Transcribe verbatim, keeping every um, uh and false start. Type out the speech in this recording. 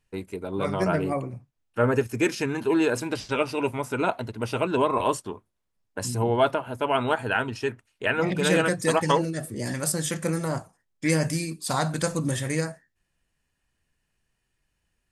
زي كده، الله ينور واخدين عليك. المقاولة. فما تفتكرش ان انت تقول لي اصل انت شغال شغل في مصر، لا، انت تبقى شغال لبره اصلا. بس هو مم. بقى طبعا طبعاً واحد عامل شركه، يعني انا يعني في ممكن اجي انا شركات زيادة بصراحه اللي اهو. انا في، يعني مثلا الشركة اللي انا فيها دي ساعات بتاخد مشاريع